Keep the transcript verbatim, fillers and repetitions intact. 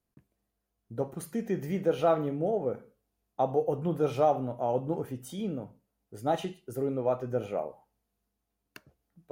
Допустити дві державні мови або одну державну, а одну офіційну – значить зруйнувати державу.